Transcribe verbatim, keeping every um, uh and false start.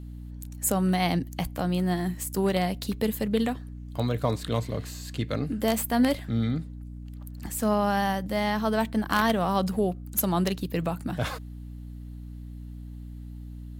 som er et av mine store keeperforbilder. Amerikansk landslagskeeperen? Det stemmer. Mm. Så det hadde vært en ære å ha hatt hun som andre keeper bak meg. Ja.